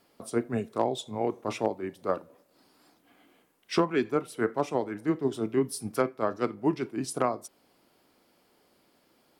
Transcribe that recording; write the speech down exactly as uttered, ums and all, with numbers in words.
sekmīgu Talsu novada pašvaldības darbu. Šobrīd darbs pie pašvaldības divi tūkstoši divdesmit ceturtā gada budžeta izstrādes